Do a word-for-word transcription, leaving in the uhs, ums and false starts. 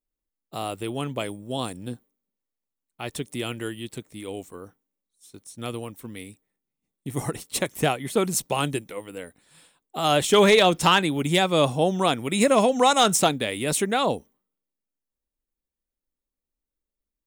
Uh, they won by one. I took the under. You took the over. So it's another one for me. You've already checked out. You're so despondent over there. Uh, Shohei Ohtani, would he have a home run? Would he hit a home run on Sunday? Yes or no?